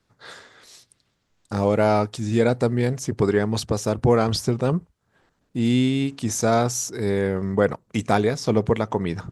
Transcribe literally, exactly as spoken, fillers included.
Ahora quisiera también si podríamos pasar por Ámsterdam y quizás, eh, bueno, Italia, solo por la comida.